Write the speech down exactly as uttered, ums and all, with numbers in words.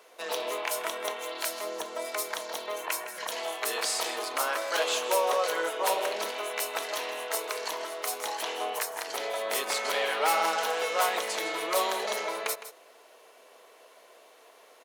This is my freshwater home. It's where I like to roam.